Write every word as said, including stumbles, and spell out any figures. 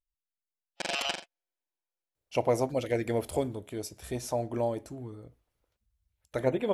Genre par exemple, moi j'ai regardé Game of Thrones, donc euh, c'est très sanglant et tout. euh. T'as regardé Game